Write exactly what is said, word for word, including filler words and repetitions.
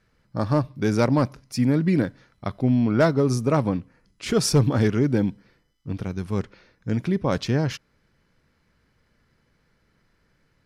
Aha, dezarmat, ține-l bine. Acum leagă-l zdravăn. Ce-o să mai râdem? Într-adevăr, în clipa aceea